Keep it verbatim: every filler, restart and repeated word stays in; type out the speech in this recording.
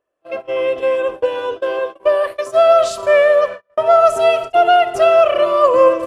In den Wellen, welches er spielt, was ich der Lektor und